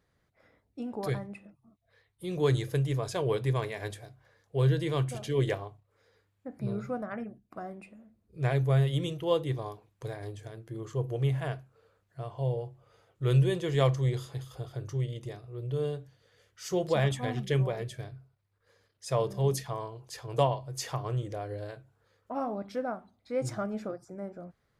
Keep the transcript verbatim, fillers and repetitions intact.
英国对，安全吗？英国你分地方，像我的地方也安全，我这地方只只那有羊。那比如嗯，说哪里不安全？哪里不安全？移民多的地方不太安全，比如说伯明翰，然后伦敦就是要注意很很很注意一点了。伦敦说不安小偷全是真不安很多。全，小偷、嗯，强强盗抢你的人。哦，我知道，直接嗯，抢你手机那种。